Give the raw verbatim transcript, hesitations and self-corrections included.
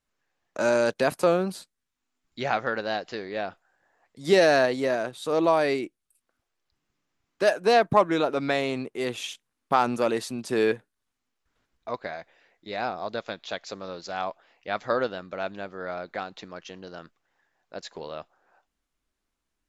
Uh, Deftones. Yeah, I've heard of that too. Yeah. Yeah, yeah. So like they're they're probably like the main-ish bands I listen to. Okay. Yeah, I'll definitely check some of those out. Yeah, I've heard of them, but I've never uh, gotten too much into them. That's cool though.